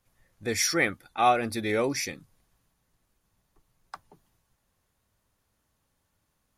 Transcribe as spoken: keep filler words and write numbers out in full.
The shrimp out into the ocean.